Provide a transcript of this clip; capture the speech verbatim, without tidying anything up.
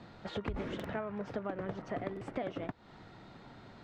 Po prostu kiedy przed prawa mostowa na rzece Elsterze